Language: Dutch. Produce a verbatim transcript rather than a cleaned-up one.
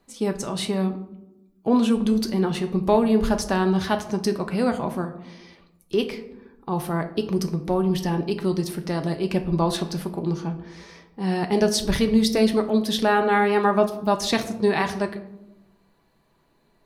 Je hebt als je onderzoek doet en als je op een podium gaat staan, dan gaat het natuurlijk ook heel erg over ik. Over ik moet op een podium staan, ik wil dit vertellen, ik heb een boodschap te verkondigen. Uh, en dat begint nu steeds meer om te slaan naar, ja, maar wat, wat zegt het nu eigenlijk